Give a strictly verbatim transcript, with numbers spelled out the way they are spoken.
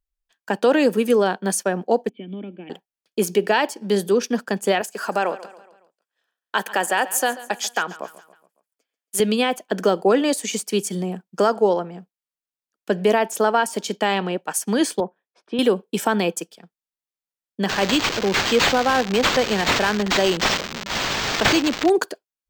которые вывела на своем опыте Нора Галь. Избегать бездушных канцелярских оборотов. Отказаться от штампов. Заменять отглагольные существительные глаголами. Подбирать слова, сочетаемые по смыслу, стилю и фонетике. Находить русские слова вместо иностранных заимствований. Последний пункт